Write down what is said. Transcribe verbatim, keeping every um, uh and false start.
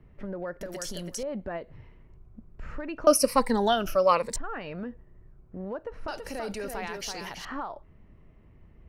from the work that the, the team did, but pretty close to fucking alone for a lot of the time. What the fuck what the could fuck I do if I, I actually had help?